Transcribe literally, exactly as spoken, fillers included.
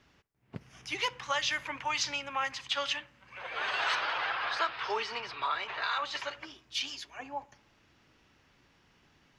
Do you get pleasure from poisoning the minds of children? It's not poisoning his mind. I was just like, hey, geez, why are you all...